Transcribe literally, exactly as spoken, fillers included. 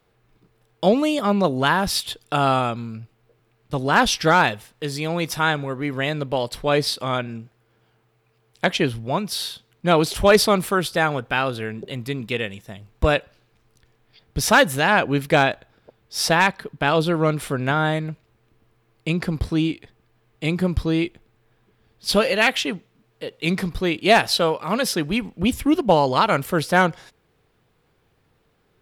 Only on the last um, the last drive is the only time where we ran the ball twice on. Actually, it was once. No, it was twice on first down with Bowser and, and didn't get anything. But besides that, we've got sack, Bowser run for nine, incomplete, incomplete. So it actually it, incomplete. Yeah. So honestly, we we threw the ball a lot on first down.